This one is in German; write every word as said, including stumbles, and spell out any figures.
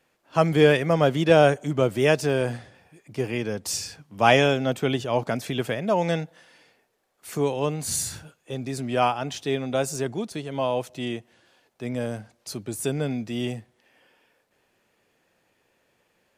haben wir immer mal wieder über Werte geredet, weil natürlich auch ganz viele Veränderungen für uns in diesem Jahr anstehen. Und da ist es ja gut, sich immer auf die Dinge zu besinnen, die